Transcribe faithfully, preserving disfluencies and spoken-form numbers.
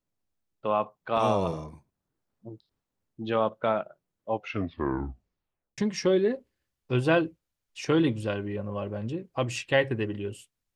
तो आपका Aa. जो आपका ऑप्शन है। Çünkü şöyle özel şöyle güzel bir yanı var bence. Abi şikayet edebiliyorsun.